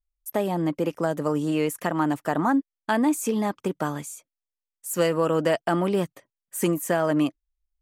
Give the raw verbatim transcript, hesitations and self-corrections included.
Постоянно перекладывал ее из кармана в карман, она сильно обтрепалась. Своего рода амулет с инициалами